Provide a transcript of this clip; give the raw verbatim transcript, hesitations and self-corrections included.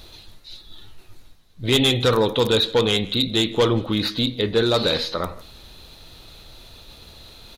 Viene interrotto da esponenti dei qualunquisti e della destra.